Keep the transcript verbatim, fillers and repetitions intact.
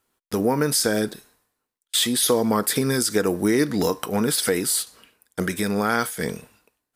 The woman said she saw Martinez get a weird look on his face and begin laughing.